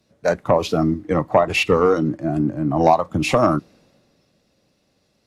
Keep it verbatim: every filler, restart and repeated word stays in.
That caused them, you know, quite a stir and, and, and a lot of concern.